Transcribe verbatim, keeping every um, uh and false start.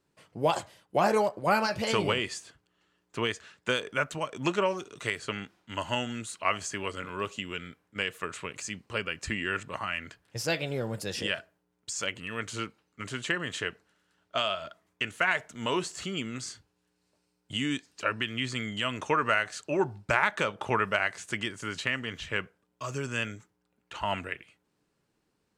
Why? Why do? Why am I paying? It's a waste. It's a waste. The, that's why. Look at all. The, okay, so Mahomes obviously wasn't a rookie when they first went because he played like two years behind. His second year went to the ship. Yeah, second year went to went to the championship. Uh, in fact, most teams use have been using young quarterbacks or backup quarterbacks to get to the championship, other than Tom Brady.